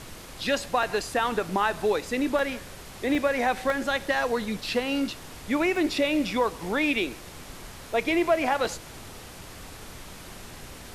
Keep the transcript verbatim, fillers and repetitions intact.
just by the sound of my voice. Anybody, anybody have friends like that where you change? You even change your greeting. Like anybody have a